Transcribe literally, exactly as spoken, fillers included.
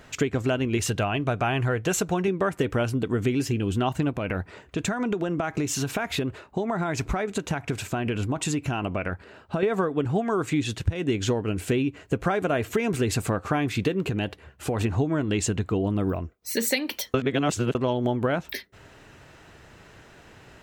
streak of letting Lisa down by buying her a disappointing birthday present that reveals he knows nothing about her. Determined to win back Lisa's affection, Homer hires a private detective to find out as much as he can about her. However, when Homer refuses to pay the exorbitant fee, the private eye frames Lisa for a crime she didn't commit, forcing Homer and Lisa to go on the run. Succinct. We can answer it all in one breath.